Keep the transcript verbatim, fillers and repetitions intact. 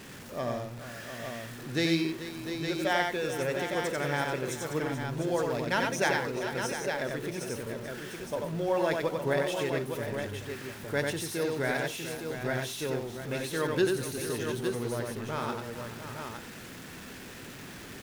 Uh, the, the, the fact is that I think what's going to happen is it's going to be more like, not exactly, because everything is different, but more like what Gretsch did in France. Gretsch is still Gretsch, Gretsch still makes their own business decisions, whether we like it or not.